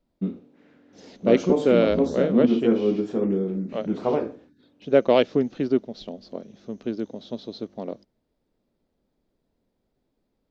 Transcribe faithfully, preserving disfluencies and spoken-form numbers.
Mm. Bah Bah, je écoute, pense que euh, maintenant, c'est à ouais, nous ouais, je de suis, faire, de faire le, je- ouais, le travail. je suis d'accord, il faut une prise de conscience, ouais, il faut une prise de conscience sur ce point-là.